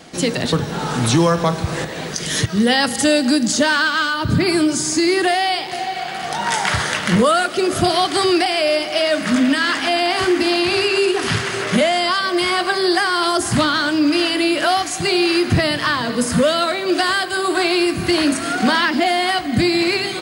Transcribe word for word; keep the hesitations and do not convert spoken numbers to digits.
Zit er. Dior pak. Left a good job in the city, working for the mayor every night and day. Yeah, I never lost one minute of sleep, and I was worrying about the way things might have been.